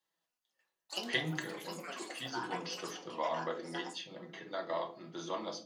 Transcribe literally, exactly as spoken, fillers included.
Pinke und türkise Buntstifte waren bei den Mädchen im Kindergarten besonders